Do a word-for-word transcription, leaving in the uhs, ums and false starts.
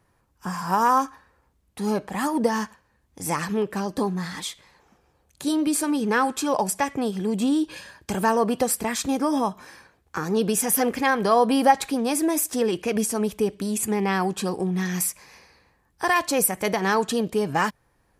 Aha, to je pravda, zahmkal Tomáš. Kým by som ich naučil ostatných ľudí, trvalo by to strašne dlho. Ani by sa sem k nám do obývačky nezmestili, keby som ich tie písmená učil u nás. Radšej sa teda naučím tie va.